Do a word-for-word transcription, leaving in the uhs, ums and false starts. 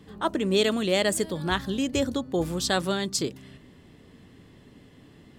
a primeira mulher a se tornar líder do povo Chavante.